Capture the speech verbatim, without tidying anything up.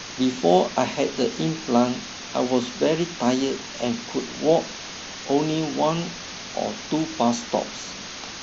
Before I had the implant, I was very tired and could walk only one or two bus stops.